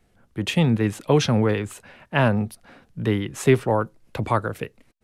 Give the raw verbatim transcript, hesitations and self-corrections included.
between these ocean waves and the seafloor topography.